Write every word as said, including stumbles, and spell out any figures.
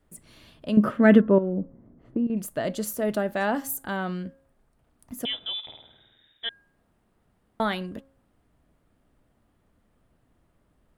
incredible foods that are just so diverse. Um, so fine, but